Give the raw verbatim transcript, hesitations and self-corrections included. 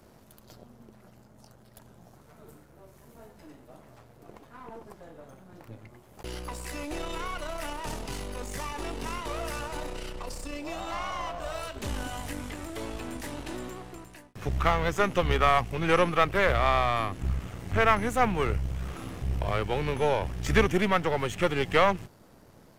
I'll sing you louder, 'cause I'm in power. I'll sing you louder now. 북항 해센터입니다. 오늘 여러분들한테 아, 회랑 해산물 아, 먹는 거 제대로 대리만족 한번 시켜드릴 겸